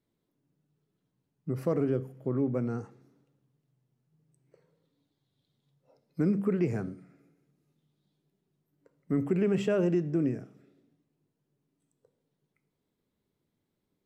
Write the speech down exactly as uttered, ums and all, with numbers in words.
نفرق قلوبنا من كل هم، من كل مشاغل الدنيا،